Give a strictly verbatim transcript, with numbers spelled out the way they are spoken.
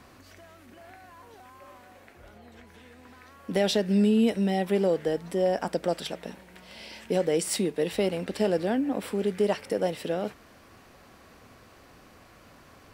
Det har skjedd mye med Reloaded etter plateslippet. Vi hadde en super feiring på Teledøren og for direkte derfra